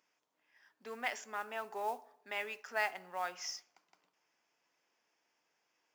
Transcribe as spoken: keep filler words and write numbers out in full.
Dumex Mamil Gold Marie Claire and Royce